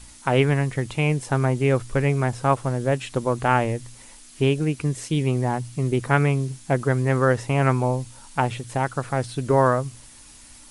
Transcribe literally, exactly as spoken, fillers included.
I even entertained some idea of putting myself on a vegetable diet, vaguely conceiving that, in becoming a graminivorous animal, I should sacrifice to Dora.